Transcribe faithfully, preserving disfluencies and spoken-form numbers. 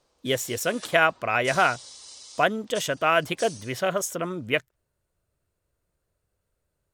यस्य संख्या प्रायः पञ्चशताधिकद्विसहस्रं व्यक्